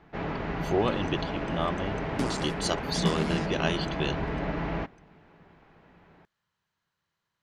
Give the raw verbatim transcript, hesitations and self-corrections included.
Vor Inbetriebnahme muss die Zapfsäule geeicht werden.